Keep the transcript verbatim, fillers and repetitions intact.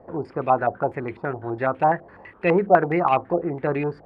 उसके बाद आपका सिलेक्शन हो जाता है। कहीं पर भी आपको इंटरव्यूज़